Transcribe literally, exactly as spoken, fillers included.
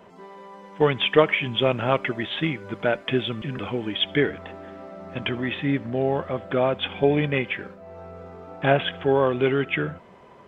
For instructions on how to receive the baptism in the Holy Spirit and to receive more of God's holy nature, ask for our literature,